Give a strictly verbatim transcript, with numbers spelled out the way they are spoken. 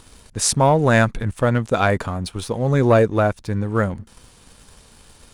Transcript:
The small lamp in front of the icons was the only light left in the room.